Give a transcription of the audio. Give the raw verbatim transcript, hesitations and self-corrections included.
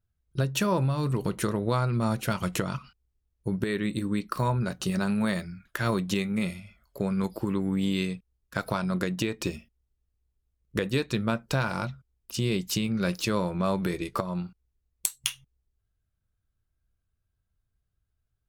Laco ma oruko curuwal ma ocwak ocwak obedo i wi kom latyene angwen ka ojenge kun okulu wiye ka kwano gajeti. Gajeti matar tye i cing laco ma obedo i kom.